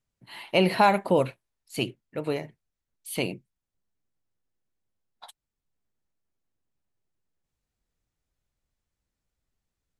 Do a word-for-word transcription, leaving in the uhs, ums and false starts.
El hardcore, sí, lo voy a. Sí.